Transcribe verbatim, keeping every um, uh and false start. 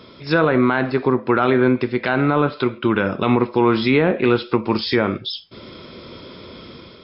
Utilitza la imatge corporal identificant-ne l'estructura, la morfologia i les proporcions.